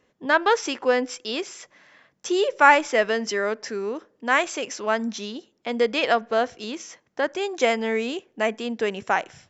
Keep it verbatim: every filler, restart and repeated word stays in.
number sequence is T five seven zero two nine six one G and the date of birth is thirteen January nineteen twenty five